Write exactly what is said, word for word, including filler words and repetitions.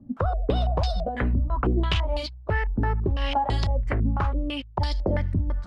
but I'm broken hearted. But I like to party.